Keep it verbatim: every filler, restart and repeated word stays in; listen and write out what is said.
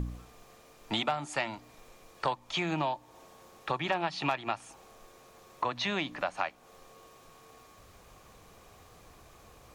にばん線特急の扉が閉まります。ご注意ください。